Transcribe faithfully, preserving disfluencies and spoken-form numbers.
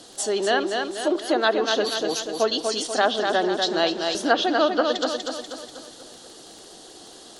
funkcjonariusze służb Policji, Straży Granicznej z naszego do, do, do,